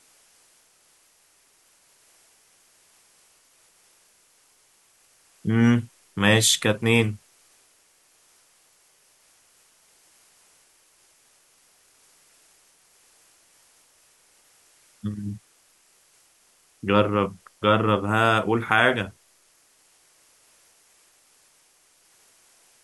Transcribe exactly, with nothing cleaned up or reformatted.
امم ماشي كاتنين. مم. جرب جرب، ها قول حاجة.